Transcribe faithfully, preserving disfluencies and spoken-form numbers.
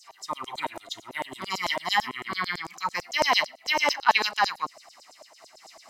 ありがたいこと。